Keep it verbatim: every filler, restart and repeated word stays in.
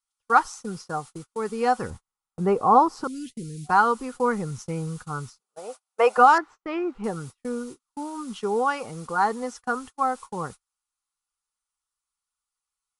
thrusts himself before the other, and they all salute him and bow before him, saying constantly, "May God save him, through whom joy and gladness come to our court."